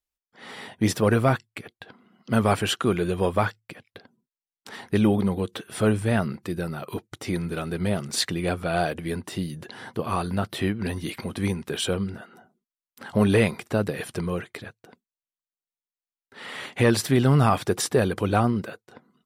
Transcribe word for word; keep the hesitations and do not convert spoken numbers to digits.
Visst var det vackert, men varför skulle det vara vackert? Det låg något förvänt i denna upptindrande mänskliga värld vid en tid då all naturen gick mot vintersömnen. Hon längtade efter mörkret. Helst ville hon haft ett ställe på landet,